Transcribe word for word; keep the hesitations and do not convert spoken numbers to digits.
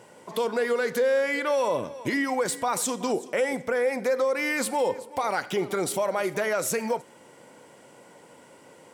Torneio Leiteiro e o espaço do empreendedorismo para quem transforma ideias em